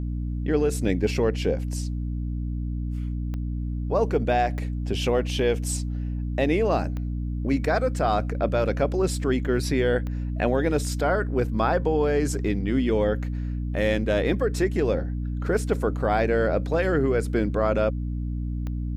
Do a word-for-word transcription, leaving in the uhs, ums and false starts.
You're listening to Short Shifts. Welcome back to Short Shifts. And Elon, we got to talk about a couple of streakers here, and we're going to start with my boys in New York, and uh, in particular, Christopher Kreider, a player who has been brought up